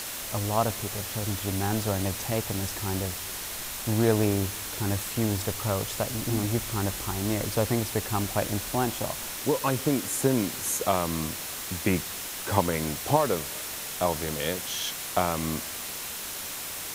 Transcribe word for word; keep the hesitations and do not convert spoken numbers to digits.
A lot of people have chosen to do Manzoor, and they've taken this kind of really kind of fused approach that, you know, you've kind of pioneered. So I think it's become quite influential. Well, I think since um, becoming part of L V M H, um,